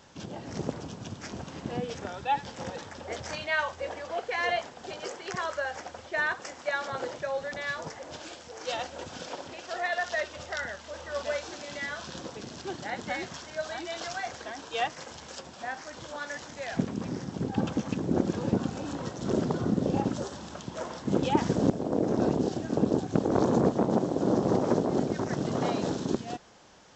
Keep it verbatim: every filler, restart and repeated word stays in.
There you go. That's good. And see now, if you look at it, can you see how the shaft is down on the shoulder now? Yes. Keep her head up as you turn her. Push her away from you now. That's it. See you lean into it? Yes. That's what you want her to do. Yes.